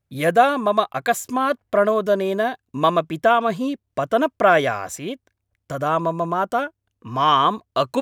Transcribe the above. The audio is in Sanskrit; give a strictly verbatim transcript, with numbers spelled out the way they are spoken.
यदा मम अकस्मात् प्रणोदनेन मम पितामही पतनप्राया आसीत् तदा मम माता माम् अकुप्।